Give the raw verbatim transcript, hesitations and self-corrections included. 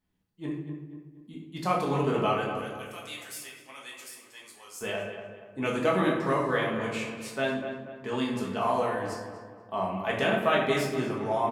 You you you talked a little bit about it, but I thought the interesting one of the interesting things was that, you know, the government program, which spent billions of dollars, um, identified basically the wrong